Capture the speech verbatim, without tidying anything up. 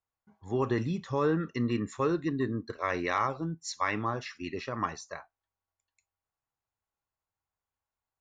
wurde Liedholm in den folgenden drei Jahren zweimal schwedischer Meister.